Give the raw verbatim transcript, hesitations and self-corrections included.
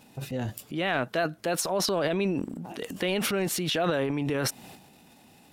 Yeah. Yeah, that that's also. I mean, they influence each other. I mean, there's